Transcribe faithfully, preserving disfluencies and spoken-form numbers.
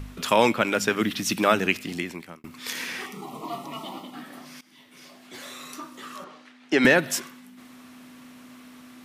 vertrauen kann, dass er wirklich die Signale richtig lesen kann. Ihr merkt,